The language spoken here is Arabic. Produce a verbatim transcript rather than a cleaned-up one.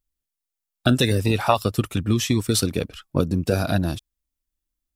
أنتج هذه الحلقة تركي البلوشي وفيصل جابر، وقدمتها أنا